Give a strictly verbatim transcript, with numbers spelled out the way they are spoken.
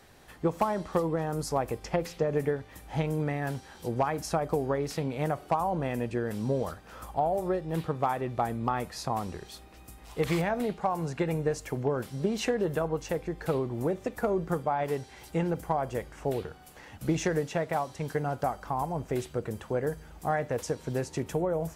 You'll find programs like a text editor, Hangman, Light Cycle Racing, and a file manager and more, all written and provided by Mike Saunders. If you have any problems getting this to work, be sure to double check your code with the code provided in the project folder. Be sure to check out Tinkernut dot com on Facebook and Twitter. Alright, that's it for this tutorial.